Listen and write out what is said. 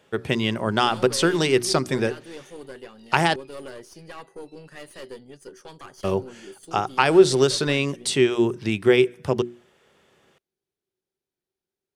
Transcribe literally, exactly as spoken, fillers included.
opinion or not, but certainly it's something that I had. Oh, uh, I was listening to the great public